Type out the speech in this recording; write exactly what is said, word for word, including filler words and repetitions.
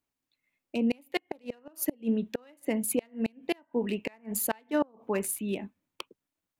En este período se limitó esencialmente a publicar ensayo o poesía.